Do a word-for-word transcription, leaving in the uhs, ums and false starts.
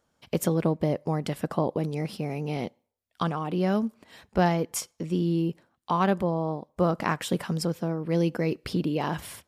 It's a little bit more difficult when you're hearing it on audio, but the Audible book actually comes with a really great P D F